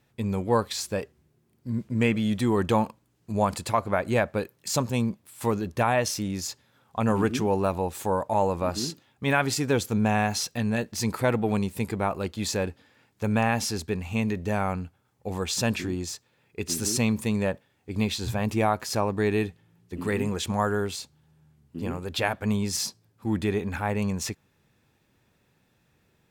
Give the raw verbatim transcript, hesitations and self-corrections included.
in the works that m- maybe you do or don't want to talk about yet, but something for the diocese on a mm-hmm. ritual level for all of us. Mm-hmm. I mean, obviously there's the Mass, and that's incredible when you think about, like you said, the Mass has been handed down over centuries. Mm-hmm. It's mm-hmm. the same thing that Ignatius of Antioch celebrated, the great mm-hmm. English martyrs, mm-hmm. you know, the Japanese who did it in hiding in the sixties.